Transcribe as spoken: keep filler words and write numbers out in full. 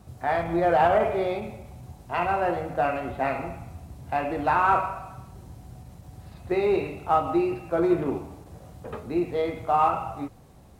And we are awaiting another incarnation as the last stage of this Kali Yuga. This age called